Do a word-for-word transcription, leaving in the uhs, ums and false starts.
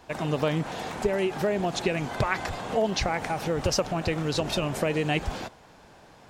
On the bound, Derry very much getting back on track after a disappointing resumption on Friday night.